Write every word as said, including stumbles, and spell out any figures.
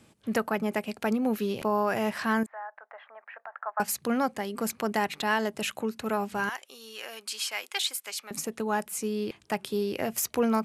Dokładnie tak jak pani mówi, bo Hanza to też nieprzypadkowa wspólnota i gospodarcza, ale też kulturowa i dzisiaj też jesteśmy w sytuacji takiej wspólnoty